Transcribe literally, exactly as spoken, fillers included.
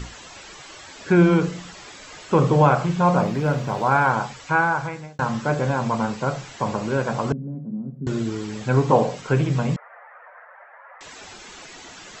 คือส่วนตัวพี่ชอบหลายเรื่องแต่ว่าถ้าให้แนะนำก็จะแนะนำประมาณสักสองสามเรื่องกันเอาเรื่องแรกก่อนนะคือนารูโตะเคยได้ยินไหม